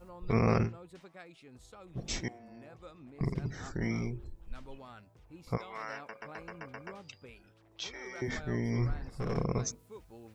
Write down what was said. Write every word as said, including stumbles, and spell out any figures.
One, two, three, four, two, three, four.